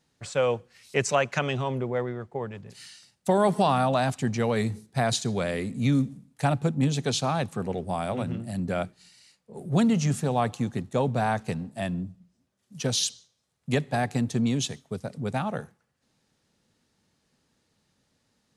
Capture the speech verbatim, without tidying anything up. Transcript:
So it's like coming home to where we recorded it. For a while after Joey passed away, you kind of put music aside for a little while. Mm-hmm. And, and uh, when did you feel like you could go back and, and just get back into music with, without her?